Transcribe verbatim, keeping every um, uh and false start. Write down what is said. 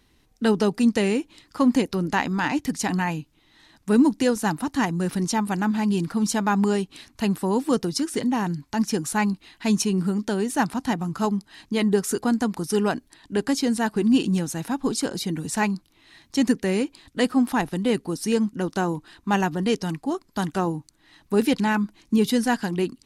Đầu tàu kinh tế không thể tồn tại mãi thực trạng này. Với mục tiêu giảm phát thải mười phần trăm vào năm hai nghìn không trăm ba mươi, thành phố vừa tổ chức diễn đàn Tăng trưởng xanh, hành trình hướng tới giảm phát thải bằng không, nhận được sự quan tâm của dư luận, được các chuyên gia khuyến nghị nhiều giải pháp hỗ trợ chuyển đổi xanh. Trên thực tế, đây không phải vấn đề của riêng đầu tàu mà là vấn đề toàn quốc, toàn cầu. Với Việt Nam, nhiều chuyên gia khẳng định